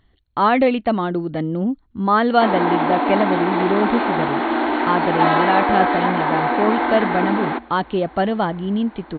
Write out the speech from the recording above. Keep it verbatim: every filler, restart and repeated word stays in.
ಆಡಳಿತ ಮಾಡುವುದನ್ನು ಮಾಲ್ವಾದಲ್ಲಿದ್ದ ಕೆಲವರು ವಿರೋಧಿಸಿದರು, ಆದರೆ ಮರಾಠಾ ಸೈನ್ಯದ ಹೋಳ್ಕರ್ ಬಣವು ಆಕೆಯ ಪರವಾಗಿ ನಿಂತಿತು.